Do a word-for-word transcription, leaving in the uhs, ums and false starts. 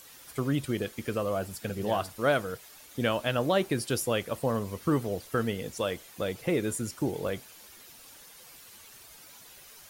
to retweet it because otherwise it's going to be yeah. lost forever. You know, and a like is just like a form of approval for me. It's like, like, hey, this is cool. Like,